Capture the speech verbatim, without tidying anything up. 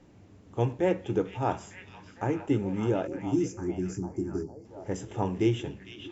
Compared to the past, I think we are at least building something that has a foundation.